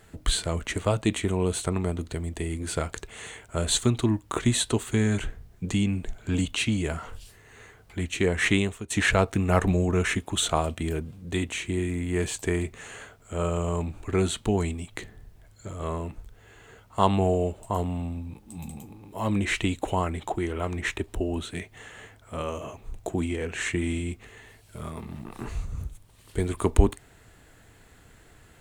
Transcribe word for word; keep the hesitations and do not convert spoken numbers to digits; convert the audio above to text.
sau ceva de genul ăsta, nu mi-aduc de aminte exact. Sfântul Cristofer din Licia. Licia și e înfățișat în armură și cu sabie, deci este uh, războinic. Uh, am, o, am, am niște icoane cu el, am niște poze uh, cu el și um, pentru că pot